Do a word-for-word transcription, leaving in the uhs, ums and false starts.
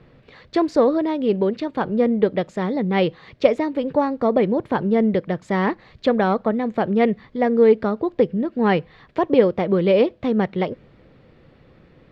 Trong số hơn hai nghìn bốn trăm phạm nhân được đặc xá lần này, trại giam Vĩnh Quang có bảy mươi mốt phạm nhân được đặc xá, trong đó có năm phạm nhân là người có quốc tịch nước ngoài. Phát biểu tại buổi lễ, thay mặt lãnh